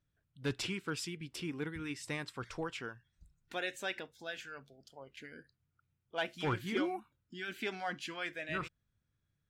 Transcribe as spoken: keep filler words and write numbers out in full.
The T for C B T literally stands for torture. But it's like a pleasurable torture. Like you for would you? feel you would feel more joy than You're any